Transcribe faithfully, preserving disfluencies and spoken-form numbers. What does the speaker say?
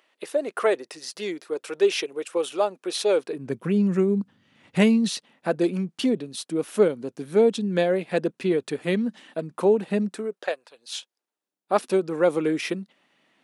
If any credit is due to a tradition which was long preserved in the Green Room, Haynes had the impudence to affirm that the Virgin Mary had appeared to him and called him to repentance. After the Revolution,